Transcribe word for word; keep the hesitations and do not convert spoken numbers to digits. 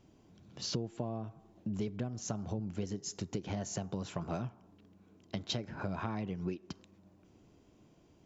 So far, they've done some home visits to take hair samples from her and check her height and weight.